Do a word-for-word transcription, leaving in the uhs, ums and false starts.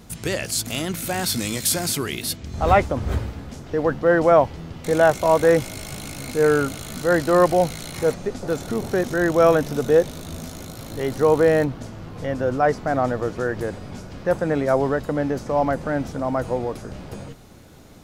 bits, and fastening accessories. I like them. They work very well. They last all day. They're very durable. The, the screw fit very well into the bit. They drove in, and the lifespan on it was very good. Definitely, I would recommend this to all my friends and all my coworkers.